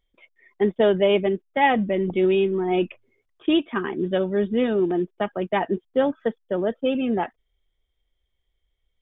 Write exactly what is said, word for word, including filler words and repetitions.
And so they've instead been doing like tea times over Zoom and stuff like that, and still facilitating that